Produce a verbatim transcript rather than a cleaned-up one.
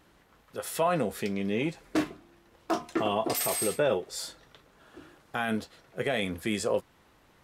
The final thing you need are a couple of belts, and again these are